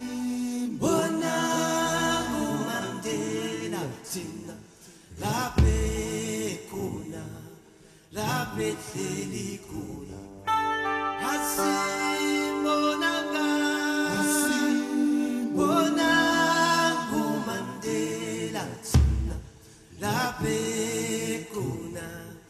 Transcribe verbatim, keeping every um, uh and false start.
Mwanangu Mandela sina lape kuna lape teli kuna Hasimonanga Mwanangu Mandela sina lape kuna